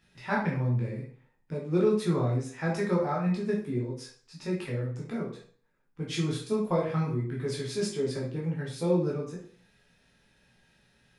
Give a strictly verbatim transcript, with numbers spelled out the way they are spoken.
It happened one day that Little Two Eyes had to go out into the fields to take care of the goat, but she was still quite hungry because her sisters had given her so little to